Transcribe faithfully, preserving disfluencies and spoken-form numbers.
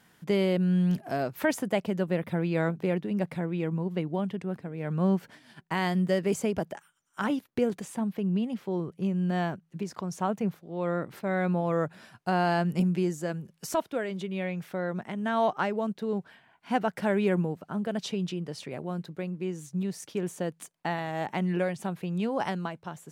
the um, uh, first decade of their career, they are doing a career move. They want to do a career move. And uh, they say, but I've built something meaningful in uh, this consulting for firm or um, in this um, software engineering firm. And now I want to have a career move. I'm going to change industry. I want to bring this new skill set uh, and learn something new. And my past